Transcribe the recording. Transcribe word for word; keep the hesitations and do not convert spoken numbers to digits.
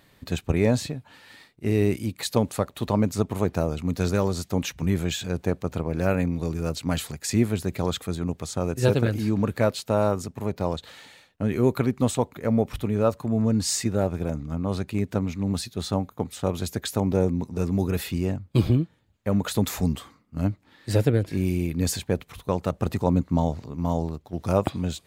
muita experiência e que estão de facto totalmente desaproveitadas. Muitas delas estão disponíveis até para trabalhar em modalidades mais flexíveis, daquelas que faziam no passado, etcétera. Exatamente. E o mercado está a desaproveitá-las. Eu acredito não só que é uma oportunidade como uma necessidade grande. Não é? Nós aqui estamos numa situação que, como tu sabes, esta questão da, da demografia uhum. é uma questão de fundo, não é? Exatamente. E nesse aspecto Portugal está particularmente mal, mal colocado, mas